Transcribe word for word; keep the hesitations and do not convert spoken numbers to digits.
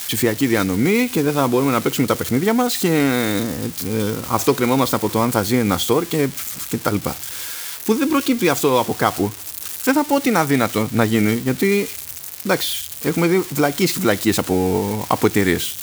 ψηφιακή διανομή και δεν θα μπορούμε να παίξουμε τα παιχνίδια μας και ε, αυτό κρεμόμαστε από το αν θα ζει ένα store και, και τα λοιπά. Που δεν προκύπτει αυτό από κάπου. Δεν θα πω ότι είναι αδύνατο να γίνει, γιατί εντάξει, έχουμε δει βλακίες και βλακίες από, από εταιρείες